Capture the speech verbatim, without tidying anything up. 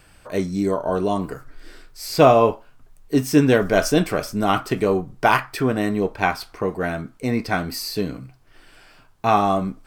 a year or longer. So it's in their best interest not to go back to an annual pass program anytime soon. Um,